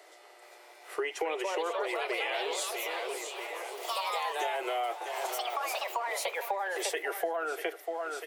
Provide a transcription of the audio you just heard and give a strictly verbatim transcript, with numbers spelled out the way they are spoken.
For each one of the short wave bands, then uh, set your four hundred fifty.